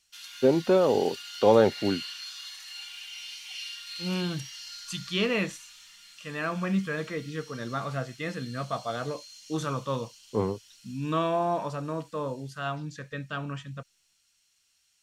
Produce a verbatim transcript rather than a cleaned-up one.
¿sesenta o toda en full? Mm, si quieres generar un buen historial crediticio con el banco, o sea, si tienes el dinero para pagarlo, úsalo todo. Uh-huh. No, o sea, no todo, usa un setenta, un ochenta.